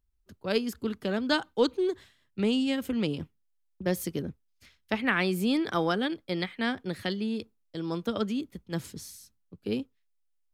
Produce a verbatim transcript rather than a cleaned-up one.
كويس، كل الكلام ده قطن مية في المية. بس كده. فاحنا عايزين اولا ان احنا نخلي المنطقة دي تتنفس. اوكي